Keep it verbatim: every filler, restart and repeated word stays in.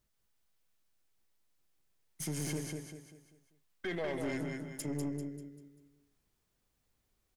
Sí, sí, sí. Sí, no, sí, sí, sí, sí.